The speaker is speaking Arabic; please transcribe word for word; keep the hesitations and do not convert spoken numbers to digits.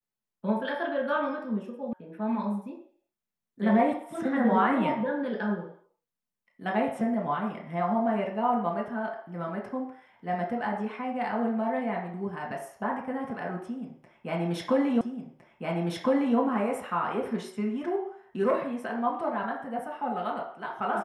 هُم في الآخر بيرجعوا لمامتهم يشوفوا يعني فاهمة قصدي؟ لإن لغاية يكون سِن هتجنّبوا معيّن. ده من الأول. لغاية سِن معيّن، هي هُم يرجعوا لمامتها لمامتهم لمّا تبقى دي حاجة أول مرّة يعملوها، بس بعد كده هتبقى روتين، يعني مش كل يوم يعني مش كل يوم هيصحى يفرش سريره يروح يسأل مامته أنا عملت ده صح والّا غلط، لأ خلاص